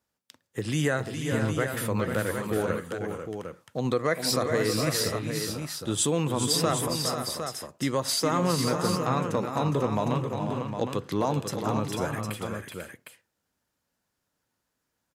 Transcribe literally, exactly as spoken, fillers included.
Elia ging Elia weg van de berg Horeb. Onderweg zag hij Elisa, de zoon van Safat. Die was samen met een aantal andere mannen op het land aan het werk.